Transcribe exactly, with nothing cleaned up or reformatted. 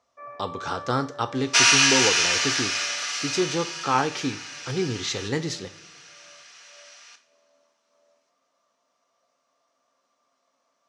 अपघातांत आपलें कुटूंब वगडायतकीच तिचें जग काळखी आनी निर्शेल्लें दिसलें.